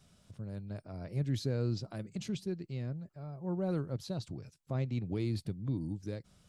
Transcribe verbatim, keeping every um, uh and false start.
Uh, Andrew says, I'm interested in, uh, or rather obsessed with, finding ways to move that